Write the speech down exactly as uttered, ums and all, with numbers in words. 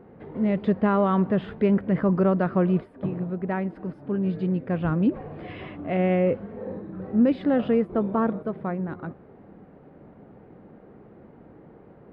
Czytałam też w pięknych ogrodach oliwskich w Gdańsku wspólnie z dziennikarzami. Myślę, że jest to bardzo fajna akcja.